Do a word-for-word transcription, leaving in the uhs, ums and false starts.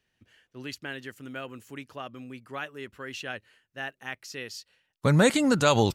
the list manager from the Melbourne Footy Club, and we greatly appreciate that access. When making the double